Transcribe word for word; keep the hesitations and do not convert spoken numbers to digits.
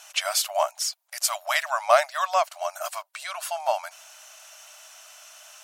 just once. It's a way to remind your loved one of a beautiful moment